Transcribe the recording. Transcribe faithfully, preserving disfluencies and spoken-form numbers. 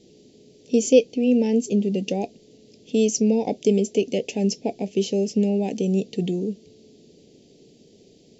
He said three months into the job he is more optimistic that transport officials know what they need to do.